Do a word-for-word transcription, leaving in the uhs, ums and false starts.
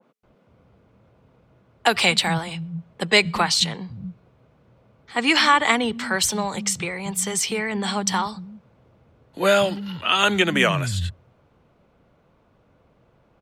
Okay, Charlie, the big question. Have you had any personal experiences here in the hotel? Well, I'm gonna be honest.